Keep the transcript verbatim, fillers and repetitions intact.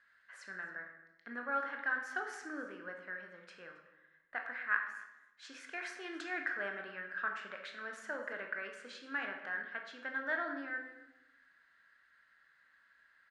remember, and the world had gone so smoothly with her hitherto, that perhaps she scarcely endured calamity or contradiction with so good a grace as she might have done had she been a little nearer.